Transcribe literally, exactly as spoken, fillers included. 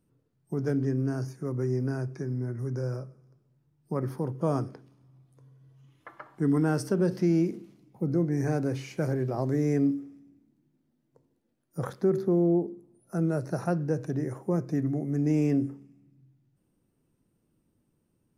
هدى للناس وبينات من الهدى والفرقان. بمناسبة قدوم هذا الشهر العظيم اخترت أن أتحدث لإخواتي المؤمنين